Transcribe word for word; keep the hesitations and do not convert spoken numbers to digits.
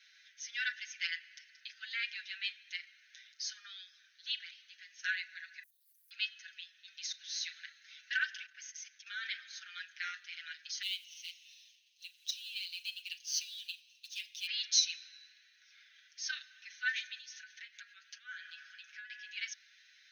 Signora Presidente, i colleghi ovviamente sono liberi di pensare quello che di mettermi in discussione. Peraltro in queste settimane non sono mancate le maldicenze, le bugie, le denigrazioni, i chiacchiericci. So che fare il ministro a trentaquattro anni con incarichi di responsabilità